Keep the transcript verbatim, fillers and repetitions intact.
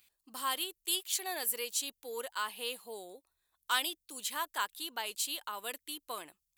भारी तीक्ष्ण नजरेची पोर आहे हो आणि तुझ्या काकीबायची आवडती पण.